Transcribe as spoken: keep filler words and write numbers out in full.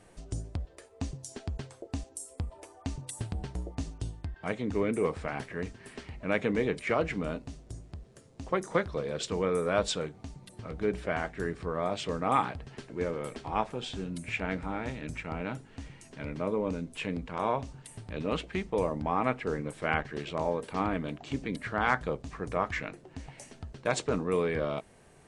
I can go into a factory and I can make a judgment quite quickly as to whether that's a, a good factory for us or not. We have an office in Shanghai in China and another one in Qingdao, and those people are monitoring the factories all the time and keeping track of production. That's been really a,